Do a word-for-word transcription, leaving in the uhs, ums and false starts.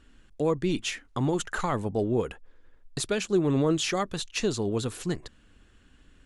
Or beech, a most carvable wood, especially when one's sharpest chisel was a flint.